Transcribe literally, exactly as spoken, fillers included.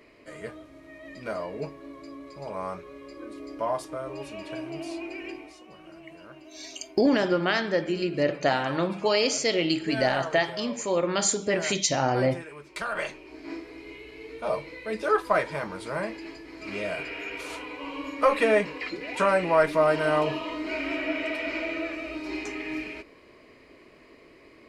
No. Hold on. There's boss battles and towns. Una domanda di libertà non può essere liquidata in forma superficiale. Oh, wait, there are five hammers, right? Yeah. Okay, trying Wi-Fi now.